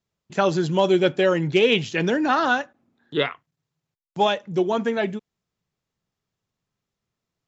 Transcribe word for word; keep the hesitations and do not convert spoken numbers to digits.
tells his mother that they're engaged, and they're not. Yeah. But the one thing I do